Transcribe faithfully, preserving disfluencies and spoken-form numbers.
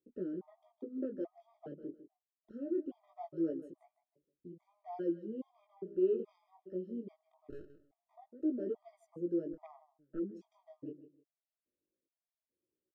ತುಂಬಾ ಗಾಢವಾದ್ದು, ಭಾವತೀವ್ರವಾದ್ದು ಅನ್ಸುತ್ತೆ. ಏನು ಬೇಡ ಕಹಿ ಮತ್ತೆ ಮರುಕಳಿಸಬಹುದು ಅಂತ ಅನಿಸಿದೆ.